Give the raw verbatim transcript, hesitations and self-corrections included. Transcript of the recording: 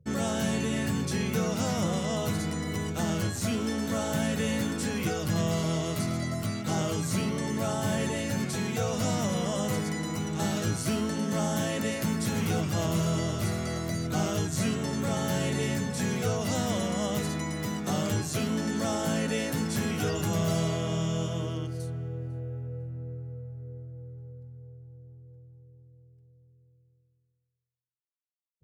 Right into your heart. I'll zoom right into your heart. I'll zoom right into your heart. I'll zoom right into your heart. I'll zoom right into your heart. I'll zoom right into your heart.